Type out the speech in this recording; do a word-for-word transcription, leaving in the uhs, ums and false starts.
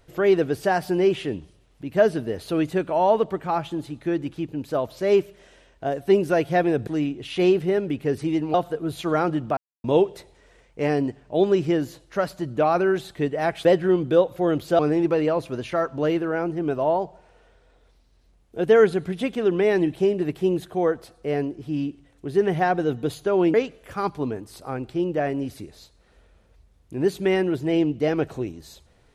afraid of assassination because of this. So he took all the precautions he could to keep himself safe. Uh, things like having to shave him because he didn't want that was surrounded by a moat. And only his trusted daughters could actually bedroom built for himself and anybody else with a sharp blade around him at all. But there was a particular man who came to the king's court, and he was in the habit of bestowing great compliments on King Dionysius. And this man was named Damocles.